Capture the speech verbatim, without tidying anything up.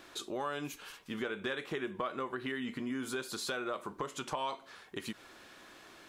It's orange. You've got a dedicated button over here. You can use this to set it up for push to talk. If you